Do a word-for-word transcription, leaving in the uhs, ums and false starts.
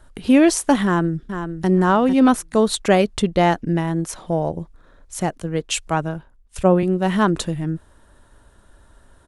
"Here's the ham, ham, and now you must go straight to Dead Man's Hall," said the rich brother, throwing the ham to him.